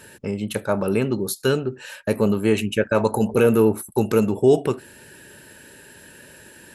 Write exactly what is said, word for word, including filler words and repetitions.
Aí a gente acaba lendo, gostando, aí quando vê a gente acaba comprando, comprando roupa,